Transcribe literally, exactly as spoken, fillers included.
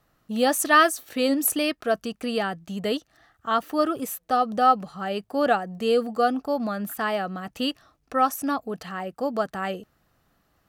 यशराज फिल्म्सले प्रतिक्रिया दिँदै आफूहरू स्तब्ध भएको र देवगनको मनसायमाथि प्रश्न उठाएको बताए।